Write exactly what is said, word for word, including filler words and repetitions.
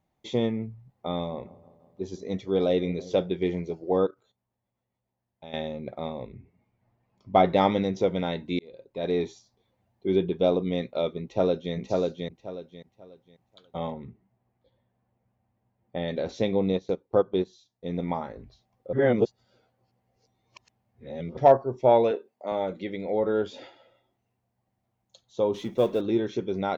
Um, this is interrelating the subdivisions of work, and um, by dominance of an idea, that is through the development of intelligence, intelligent, intelligent, intelligent, um, and a singleness of purpose in the minds. And Parker Follett uh, giving orders. So she felt that leadership is not